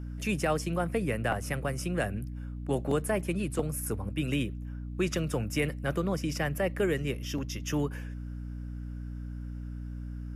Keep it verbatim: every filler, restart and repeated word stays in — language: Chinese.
聚焦新冠肺炎的相关新闻。我国再添一宗死亡病例。卫生总监拿多诺西山在个人脸书指出，